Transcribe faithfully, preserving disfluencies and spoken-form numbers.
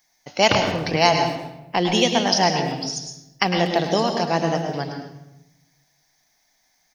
La terra conreada, el dia de les ànimes, en la tardor acabada de començar.